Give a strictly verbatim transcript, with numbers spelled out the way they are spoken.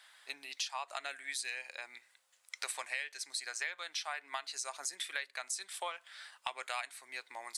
in die Chartanalyse ähm, davon hält, das muss jeder selber entscheiden. Manche Sachen sind vielleicht ganz sinnvoll, aber da informiert man uns